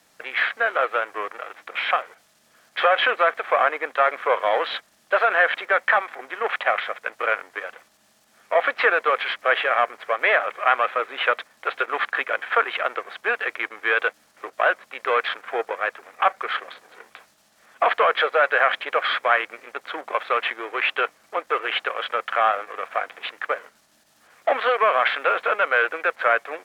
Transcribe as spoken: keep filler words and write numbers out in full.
die schneller sein würden als der Schall. Churchill sagte vor einigen Tagen voraus, dass ein heftiger Kampf um die Luftherrschaft entbrennen werde. Offizielle deutsche Sprecher haben zwar mehr als einmal versichert, dass der Luftkrieg ein völlig anderes Bild ergeben werde, sobald die deutschen Vorbereitungen abgeschlossen sind. Auf deutscher Seite herrscht jedoch Schweigen in Bezug auf solche Gerüchte und Berichte aus neutralen oder feindlichen Quellen. Umso überraschender ist eine Meldung der Zeitung